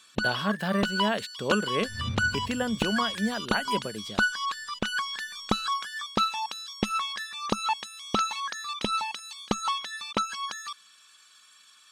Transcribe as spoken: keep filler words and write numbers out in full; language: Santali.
ᱰᱟᱦᱟᱨ ᱫᱷᱟᱨᱮ ᱨᱮᱭᱟᱜ ᱥᱴᱚᱞ ᱨᱮ ᱜᱤᱛᱤᱞᱟᱱ ᱡᱚᱢᱟᱜ ᱤᱧᱟᱹᱜ ᱞᱟᱡᱽ ᱮ ᱵᱟᱹᱲᱤᱡᱟ ᱾